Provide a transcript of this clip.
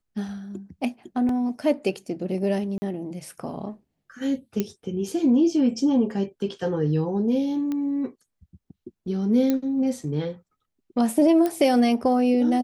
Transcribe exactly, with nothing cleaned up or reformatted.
あーえ、あの、帰ってきてどれぐらいになるんですか？帰ってきて、にせんにじゅういちねんに帰ってきたのでよねん、よねんですね。忘れますよね、こういうなん